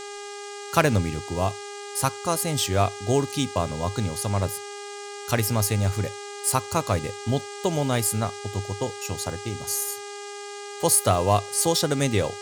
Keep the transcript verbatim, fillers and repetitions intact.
彼の魅力はサッカー選手やゴールキーパーの枠に収まらず、カリスマ性にあふれ、サッカー界で最もナイスな男と称されています。フォスターはソーシャルメディアを